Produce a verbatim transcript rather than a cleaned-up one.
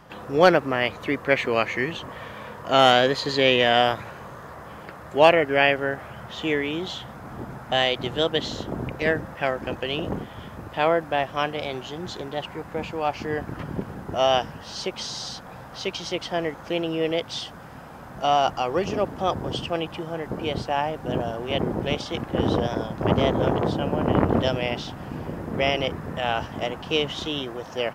one of my three pressure washers. Uh, this is a uh, water driver series by DeVilbiss Air Power Company, powered by Honda engines. Industrial pressure washer, uh, six sixty-six hundred cleaning units. Uh, original pump was twenty-two hundred P S I, but uh, we had to replace it because uh, my dad loaned it to someone, and the dumbass ran it uh, at a K F C with their